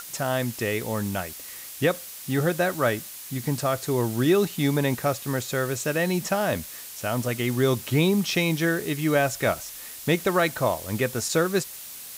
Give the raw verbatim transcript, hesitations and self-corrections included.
time, day, or night. Yep, you heard that right. You can talk to a real human in customer service at any time. Sounds like a real game changer if you ask us. Make the right call and get the service